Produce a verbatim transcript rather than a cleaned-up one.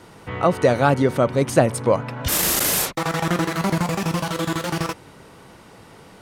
auf der Radiofabrik Salzburg.